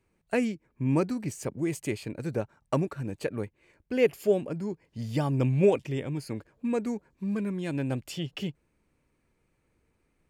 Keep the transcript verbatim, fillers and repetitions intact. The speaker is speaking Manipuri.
ꯑꯩ ꯃꯗꯨꯒꯤ ꯁꯕꯋꯦ ꯁ꯭ꯇꯦꯁꯟ ꯑꯗꯨꯗ ꯑꯃꯨꯛ ꯍꯟꯅ ꯆꯠꯂꯣꯏ꯫ ꯄ꯭ꯂꯦꯠꯐꯣꯔꯝ ꯑꯗꯨ ꯌꯥꯝꯅ ꯃꯣꯠꯂꯤ ꯑꯃꯁꯨꯡ ꯃꯗꯨ ꯃꯅꯝ ꯌꯥꯝꯅ ꯅꯝꯊꯤꯈꯤ꯫